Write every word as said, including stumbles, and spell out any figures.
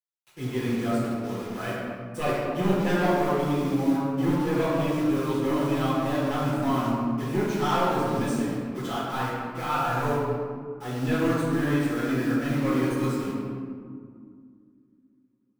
and getting justice for them, right? It's like, you don't care about working anymore, you don't care about paying your bills, going out and having fun. If your child is missing, which I, I God, I hope I never experienced or anything, or anybody that's listening,